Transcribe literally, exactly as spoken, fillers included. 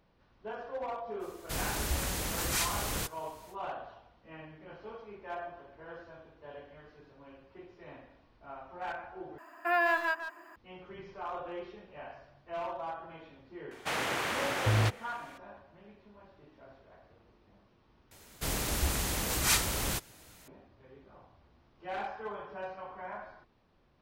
Let's go up to an acronym called sludge. And you can associate that with the parasympathetic nervous system when it kicks in. Uh, perhaps over. Increased salivation, yes. L, lacrimation, tears. Incontinence, huh? Maybe too much discharge activity. Yeah, there you go. Gastrointestinal cramps.